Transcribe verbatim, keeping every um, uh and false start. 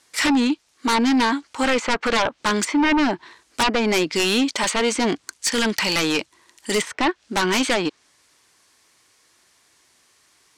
खामि मानोना फरायसाफोरा बांसिनानो बादायनाय गैयै थासारिजों सोलोंथाइ लायो, रिस्कआ बाङाय जायो।